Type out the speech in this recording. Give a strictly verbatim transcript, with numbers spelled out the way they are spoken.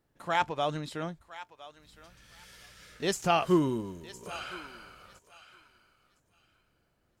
crap of Aljamain Sterling? Crap of Aljamain Sterling? It's tough. It's tough.